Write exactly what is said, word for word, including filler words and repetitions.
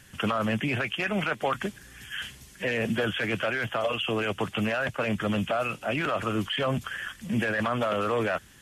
afortunadamente, y requiere un reporte eh, del secretario de Estado sobre oportunidades para implementar ayuda a reducción de demanda de drogas